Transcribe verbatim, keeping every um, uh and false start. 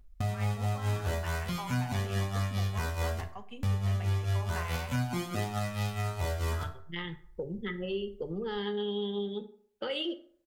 mai mốt á, bà con bà đi một lúc bà có kiếm được cho bà dạy con bà. À, cũng hay, cũng uh, có ý